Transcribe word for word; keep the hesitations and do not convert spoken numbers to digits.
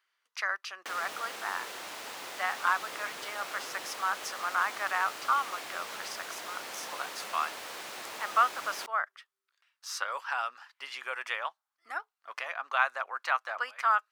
church and directly back, that I would go to jail for six months, and when I got out, Tom would go for six months. Well, that's fun. And both of us worked. So, um, did you go to jail? No. Okay, I'm glad that worked out that we way. We talked